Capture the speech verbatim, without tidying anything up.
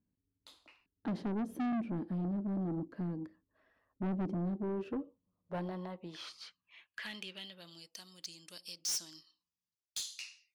Ashaba Sandra aine abaana mukaaga, babiri n'aboojo, bana n'abaishiki kandi bana bamweta Murindwa Edison.